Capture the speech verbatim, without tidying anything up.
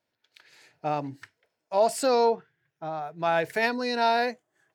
Um, also, uh, my family and I